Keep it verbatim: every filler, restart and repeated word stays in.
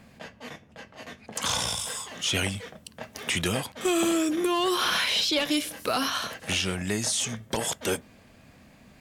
Oh, chérie, tu dors ? Oh non, j'y arrive pas. Je les supporte